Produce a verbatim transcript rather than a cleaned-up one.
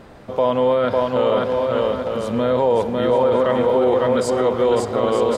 Pánové, pánové, z mého bývalého ranku dneska byl